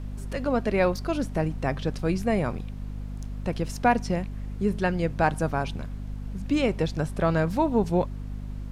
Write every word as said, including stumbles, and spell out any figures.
Z tego materiału skorzystali także Twoi znajomi. Takie wsparcie jest dla mnie bardzo ważne. Wbijaj też na stronę w w w